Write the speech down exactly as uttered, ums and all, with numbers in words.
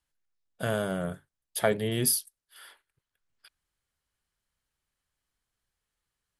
เอ่อ Chinese